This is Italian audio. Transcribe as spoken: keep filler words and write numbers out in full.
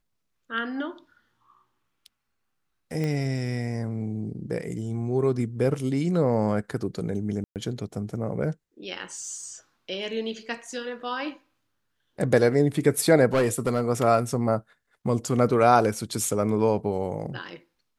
Anno? Ehm, beh, il muro di Berlino è caduto nel millenovecentottantanove. Yes. E riunificazione poi? E beh, la riunificazione poi è stata una cosa, insomma, molto naturale, è successa l'anno dopo. Dai.